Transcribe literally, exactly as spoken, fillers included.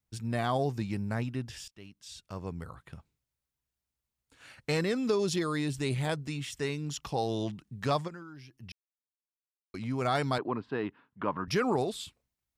is now the United States of America. And in those areas, they had these things called governors. You and I might want to say governor generals,